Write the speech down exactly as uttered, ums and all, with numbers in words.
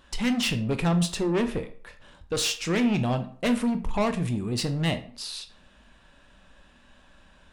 Tension becomes terrific. The strain on every part of you is immense.